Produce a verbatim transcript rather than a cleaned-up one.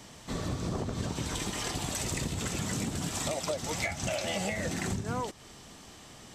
I don't think we got none in here. No.